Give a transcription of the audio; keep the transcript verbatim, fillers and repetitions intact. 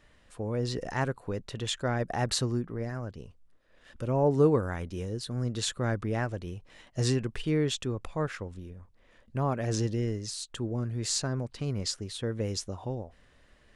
for as adequate to describe absolute reality. But all lower ideas only describe reality as it appears to a partial view, not as it is to one who simultaneously surveys the whole.